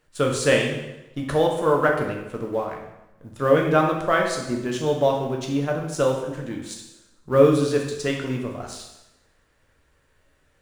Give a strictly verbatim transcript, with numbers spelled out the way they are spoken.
So saying, he called for a reckoning for the wine, and throwing down the price of the additional bottle which he had himself introduced, rose as if to take leave of us.